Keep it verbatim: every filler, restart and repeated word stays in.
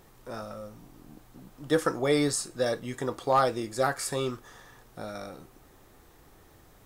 uh, different ways that you can apply the exact same uh,